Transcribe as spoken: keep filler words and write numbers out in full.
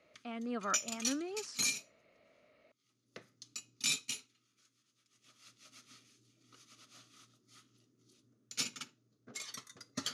any of our enemies.